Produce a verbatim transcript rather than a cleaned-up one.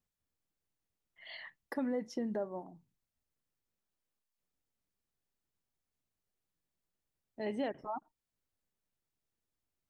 Comme la tienne d'avant. Vas-y, à toi.